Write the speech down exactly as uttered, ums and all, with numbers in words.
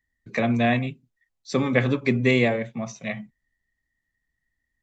الكلام ده يعني، بس هم بياخدوه بجدية أوي في مصر يعني.